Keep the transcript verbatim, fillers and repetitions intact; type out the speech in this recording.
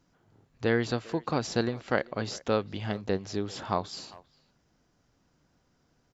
there is a food court selling Fried Oyster behind Denzil's house